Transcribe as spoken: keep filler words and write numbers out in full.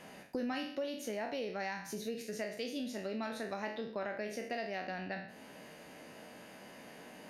Kui Mait politsei abi ei vaja, siis võiks ta sellest esimesel võimalusel vahetult korrakaitsjatele teada anda.